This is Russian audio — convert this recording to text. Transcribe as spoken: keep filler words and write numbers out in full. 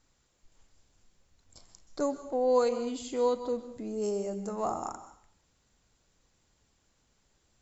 тупой и еще тупее два